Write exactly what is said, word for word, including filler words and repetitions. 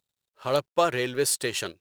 Harappa railway station